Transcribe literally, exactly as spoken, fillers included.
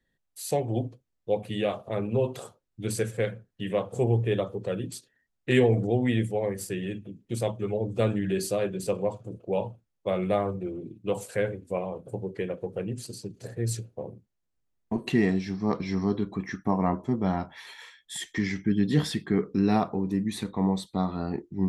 son groupe. Donc, il y a un autre de ses frères qui va provoquer l'apocalypse. Et en gros, ils vont essayer de- tout simplement d'annuler ça et de savoir pourquoi ben, l'un de leurs frères va provoquer l'apocalypse. C'est très surprenant. Ok, je vois, je vois de quoi tu parles un peu. Bah, ce que je peux te dire, c'est que là, au début, ça commence par euh, une